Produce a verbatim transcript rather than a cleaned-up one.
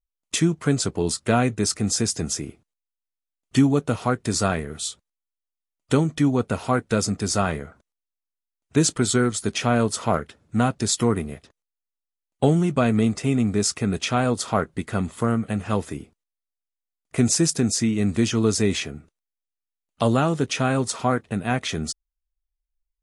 Two principles guide this consistency. Do what the heart desires. Don't do what the heart doesn't desire. This preserves the child's heart, not distorting it. Only by maintaining this can the child's heart become firm and healthy. Consistency in visualization. Allow the child's heart and actions